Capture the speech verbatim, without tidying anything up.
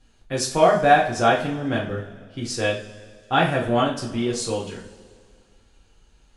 "As far back as I can remember," he said, "I have wanted to be a soldier."